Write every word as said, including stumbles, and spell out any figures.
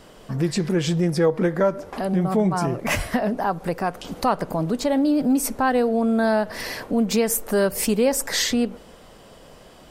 Vicepreședinții au plecat din funcție. A plecat toată conducerea. Mi, mi se pare un, un gest firesc și